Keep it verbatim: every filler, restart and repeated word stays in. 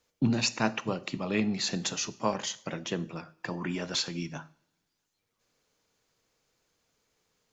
Una estàtua equivalent i sense suports, per exemple, cauria de seguida.